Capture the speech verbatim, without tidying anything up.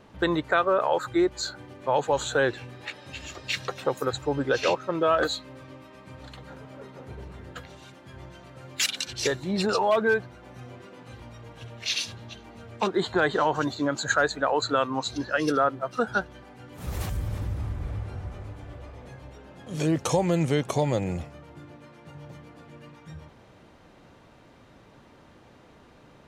wenn die Karre aufgeht, rauf aufs Feld. Ich hoffe, dass Tobi gleich auch schon da ist. Der Diesel orgelt. Und ich gleich auch, wenn ich den ganzen Scheiß wieder ausladen muss, den ich eingeladen habe. Willkommen, willkommen.